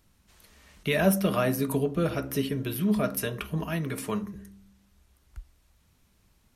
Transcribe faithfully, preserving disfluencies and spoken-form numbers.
Die erste Reisegruppe hat sich im Besucherzentrum eingefunden.